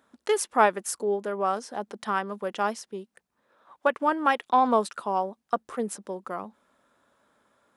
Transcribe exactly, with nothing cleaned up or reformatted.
This private school there was, at the time of which I speak, what one might almost call a principal girl.